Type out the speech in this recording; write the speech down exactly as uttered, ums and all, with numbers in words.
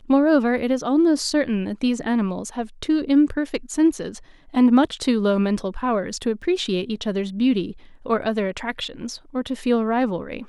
Moreover, it is almost certain that these animals have too imperfect senses and much too low mental powers to appreciate each other's beauty or other attractions, or to feel rivalry.